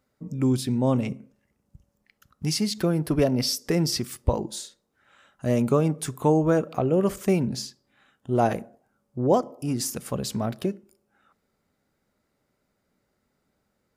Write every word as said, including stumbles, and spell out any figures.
losing money. This is going to be an extensive post. I am going to cover a lot of things, like what is the forex market,